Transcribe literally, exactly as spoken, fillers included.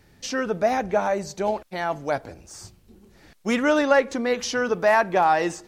sure the bad guys don't have weapons. We'd really like to make sure the bad guys